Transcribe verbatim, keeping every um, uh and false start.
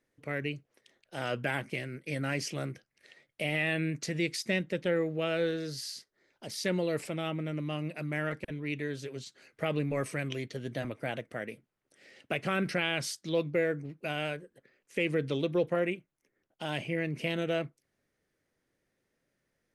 party uh, back in, in Iceland. And to the extent that there was a similar phenomenon among American readers, it was probably more friendly to the Democratic Party. By contrast, Lögberg uh, favored the Liberal Party uh, here in Canada.